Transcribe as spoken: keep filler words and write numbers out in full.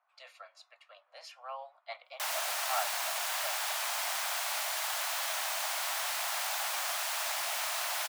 difference between this role and any other part of the show.